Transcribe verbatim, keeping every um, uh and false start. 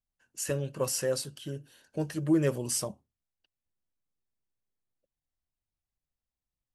sendo um processo que contribui na evolução.